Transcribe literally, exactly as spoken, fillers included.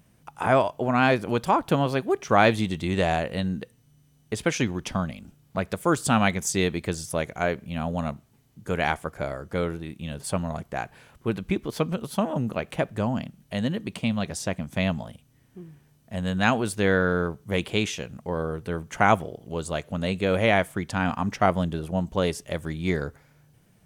I when I would talk to him, I was like, what drives you to do that? And especially returning. Like the first time I can see it because it's like I, you know, I want to go to Africa or go to the, you know, somewhere like that. But the people, some some of them like kept going, and then it became like a second family. Mm. And then that was their vacation or their travel was like when they go, hey, I have free time. I'm traveling to this one place every year.